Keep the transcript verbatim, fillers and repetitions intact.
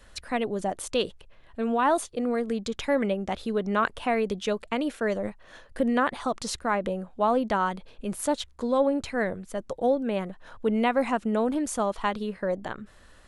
credit was at stake, and whilst inwardly determining that he would not carry the joke any further, could not help describing Wali Dad in such glowing terms that the old man would never have known himself had he heard them.